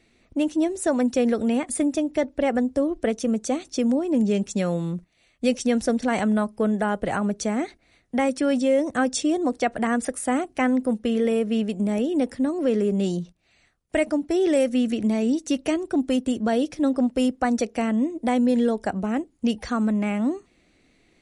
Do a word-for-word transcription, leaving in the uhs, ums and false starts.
នាងខ្ញុំសូមអញ្ជើញលោកអ្នកសិនចង្កិតព្រះបន្ទូលព្រះជាម្ចាស់ជាមួយនឹងយើងខ្ញុំយើងខ្ញុំសូមថ្លែងអំណរគុណដល់ព្រះអង្គម្ចាស់ដែលជួយយើងឲ្យឈានមកចាប់ផ្ដើមសិក្សាកាន់គម្ពីរលេវីវិន័យនៅក្នុងវេលានេះព្រះគម្ពីរលេវីវិន័យជាកាន់គម្ពីរទីបីក្នុងគម្ពីរបញ្ចកੰដែលមានលោកុប្បត្តិនិខមណាំង